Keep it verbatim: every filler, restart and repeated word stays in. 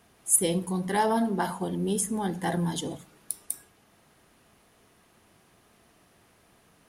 Se encontraban bajo el mismo altar mayor.